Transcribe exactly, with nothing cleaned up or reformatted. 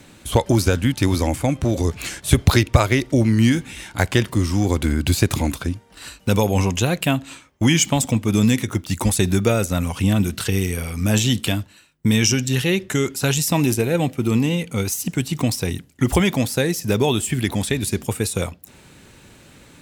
soit aux adultes et aux enfants pour euh, se préparer au mieux à quelques jours de, de cette rentrée. D'abord, bonjour Jack. Oui, je pense qu'on peut donner quelques petits conseils de base, alors rien de très euh, magique, hein. Mais je dirais que, s'agissant des élèves, on peut donner euh, six petits conseils. Le premier conseil, c'est d'abord de suivre les conseils de ses professeurs.